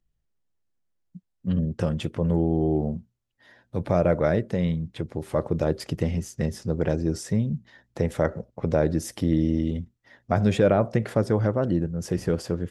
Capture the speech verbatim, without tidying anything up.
Hum, Então, tipo, no, no Paraguai tem, tipo, faculdades que têm residência no Brasil, sim. Tem faculdades que... Mas, no geral, tem que fazer o revalida. Não sei se você ouviu